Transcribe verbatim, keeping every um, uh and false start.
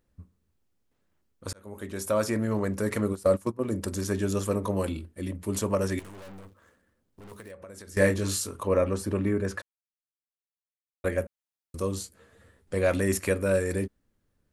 O sea, como que yo estaba así en mi momento de que me gustaba el fútbol, entonces ellos dos fueron como el, el impulso para seguir jugando. Uno quería parecerse a ellos, cobrar los tiros libres, cargar dos, pegarle de izquierda a derecha.